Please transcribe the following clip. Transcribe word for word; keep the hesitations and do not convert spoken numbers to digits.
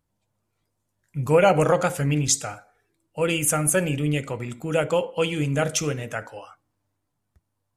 Gora borroka feminista, hori izan zen Iruñeko bilkurako oihu indartsuenetakoa.